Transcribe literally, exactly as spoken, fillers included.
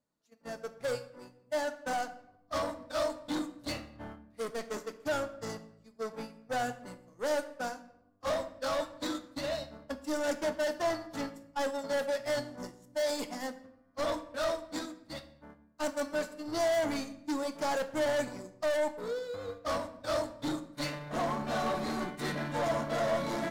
You never paid me, never. Oh no, you didn't. Payback is a coming. You will be running forever. Oh no, you didn't. Until I get my vengeance, I will never end this mayhem. Oh no, you didn't. I'm a mercenary. You ain't got a prayer, you owe. Oh no, you didn't. Oh no, you didn't. Oh no, you didn't.